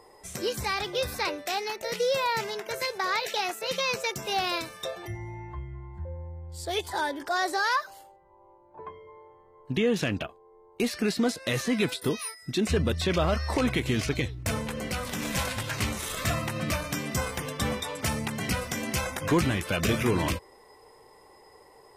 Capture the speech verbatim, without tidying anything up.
ये सारे गिफ्ट संता ने तो दिए, हम इनके साथ बाहर कैसे खेल सकते हैं? So it's all because of? Dear Santa, इस क्रिसमस ऐसे गिफ्ट्स दो जिनसे बच्चे बाहर खोल के खेल सकें। Good night fabric roll on.